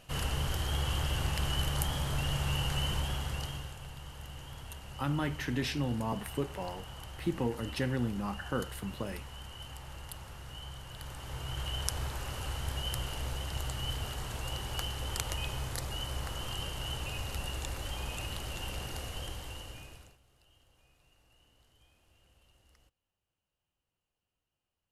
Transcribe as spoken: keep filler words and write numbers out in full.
Unlike traditional mob football, people are generally not hurt from play.